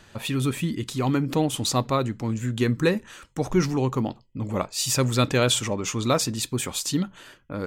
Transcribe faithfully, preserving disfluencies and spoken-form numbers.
philosophie et qui en même temps sont sympas du point de vue gameplay, pour que je vous le recommande. Donc voilà, si ça vous intéresse ce genre de choses-là, c'est dispo sur Steam, euh,